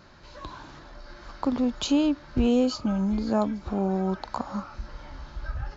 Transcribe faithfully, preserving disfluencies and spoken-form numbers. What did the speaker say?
включи песню незабудка